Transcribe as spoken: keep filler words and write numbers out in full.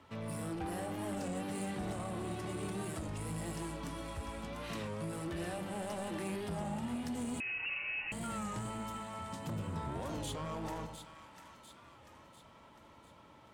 You'll never be lonely again. You'll never be lonely again. Once I was